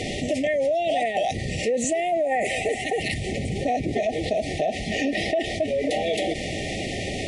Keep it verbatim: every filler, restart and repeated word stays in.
The marijuana at? It's that way.